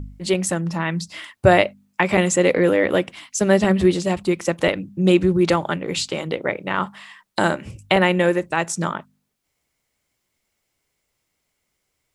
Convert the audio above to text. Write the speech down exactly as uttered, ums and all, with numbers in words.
sometimes, but I kind of said it earlier, like some of the times we just have to accept that maybe we don't understand it right now. Um, and I know that that's not